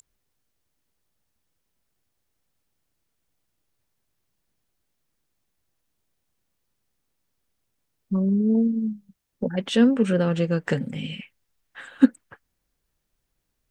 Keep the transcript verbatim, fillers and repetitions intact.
哦，我还真不知道这个梗哎。